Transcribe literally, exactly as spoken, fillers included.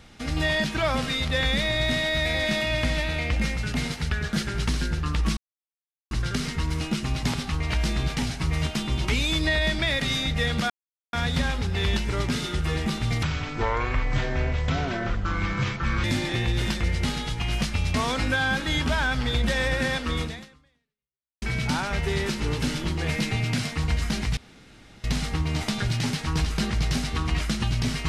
Ne trovi